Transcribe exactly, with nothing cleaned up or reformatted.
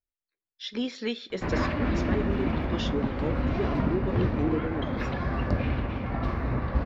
Schließlich ist es gut zweihundert Meter schwerer wie am oberen Ende der Nordsee.